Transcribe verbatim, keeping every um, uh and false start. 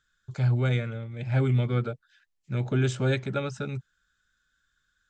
كهواية أنا هاوي الموضوع ده، إن هو كل شوية كده مثلا.